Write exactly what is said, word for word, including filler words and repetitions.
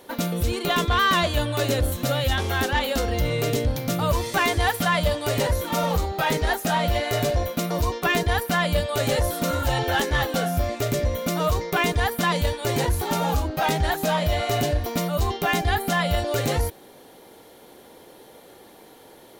Siria ma yongo yesu yangara yore. Oh upaina sa yongo yesu, upaina sa ye. Oh upaina sa yongo yesu elwana losu. Oh upaina sa yongo yesu, upaina sa ye. Oh upaina sa yongo yesu.